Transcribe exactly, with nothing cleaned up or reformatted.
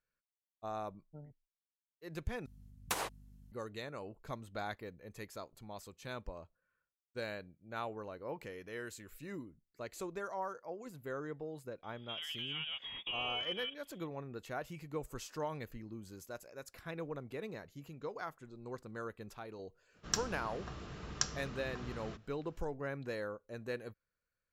Um, right. It depends. Gargano comes back and, and takes out Tommaso Ciampa, then now we're like, okay, there's your feud. Like, so there are always variables that I'm not seeing. Uh, and then that's a good one in the chat. He could go for Strong if he loses. That's that's kind of what I'm getting at. He can go after the North American title for now, and then, you know, build a program there, and then